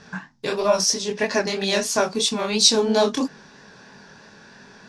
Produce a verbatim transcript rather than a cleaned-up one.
Eu gosto de ir pra academia, só que ultimamente eu não tô